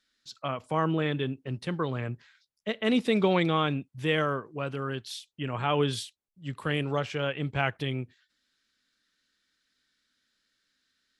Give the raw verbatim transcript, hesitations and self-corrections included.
uh, farmland and, and timberland. A- anything going on there, whether it's, you know, how is Ukraine, Russia impacting